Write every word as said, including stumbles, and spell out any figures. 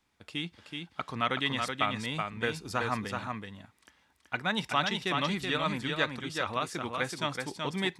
ako narodenie z panny bez zahambenia. Ak na nich tlačíte, mnohí vzdelaní ľudia, ktorí sa hlásia ku kresťanstvu, odmietnú